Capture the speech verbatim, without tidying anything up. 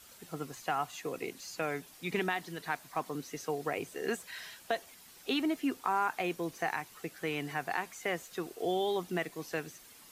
because of a staff shortage. So you can imagine the type of problems this all raises. But even if you are able to act quickly and have access to all of the medical service